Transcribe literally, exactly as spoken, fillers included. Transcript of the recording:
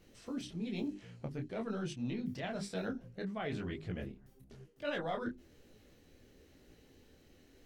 first meeting of the governor's new Data Center Advisory Committee. Good night, Robert.